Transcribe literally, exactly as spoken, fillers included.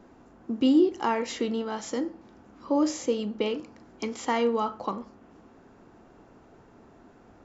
B R Sreenivasan, Ho See Beng and Sai Hua Kuan